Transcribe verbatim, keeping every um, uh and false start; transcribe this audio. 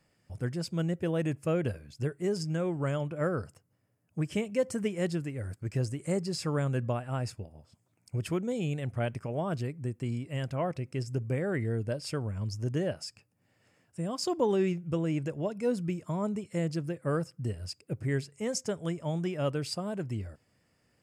They're just manipulated photos. There is no round Earth. We can't get to the edge of the Earth because the edge is surrounded by ice walls, which would mean, in practical logic, that the Antarctic is the barrier that surrounds the disk. They also believe, believe that what goes beyond the edge of the Earth disk appears instantly on the other side of the Earth.